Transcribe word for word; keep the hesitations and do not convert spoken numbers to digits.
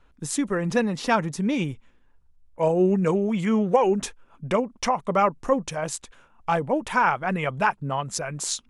The superintendent shouted to me. "Oh, no, you won't. Don't talk about protest. I won't have any of that nonsense."